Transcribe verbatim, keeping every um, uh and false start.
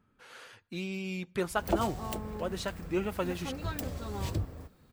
e pensar que não, pode deixar que Deus vai fazer a justiça.